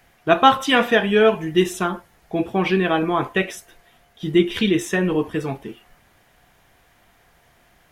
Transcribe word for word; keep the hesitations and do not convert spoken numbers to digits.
La partie inférieure du dessin comprend généralement un texte qui décrit les scènes représentées.